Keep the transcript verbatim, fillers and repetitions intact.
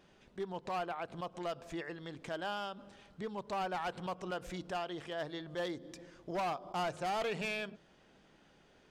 بمطالعة مطلب في علم الكلام، بمطالعة مطلب في تاريخ أهل البيت وآثارهم.